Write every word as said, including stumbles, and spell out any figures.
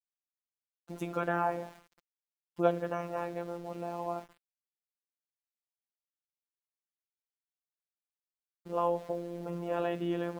จริงก็ได้เพื่อนก็ได้งานกันไปหมดแล้วอะเราคงไม่มีอะไรดีเลย